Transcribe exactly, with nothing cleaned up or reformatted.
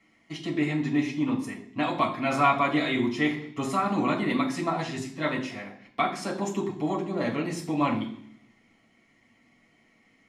Ještě během dnešní noci. Naopak na západě a jihu Čech dosáhnou hladiny maxima až zítra večer. Pak se postup povodňové vlny zpomalí.